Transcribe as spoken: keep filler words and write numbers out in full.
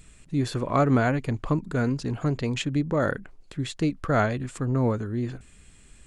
The use of automatic and pump guns in hunting should be barred, through state pride if for no other reason.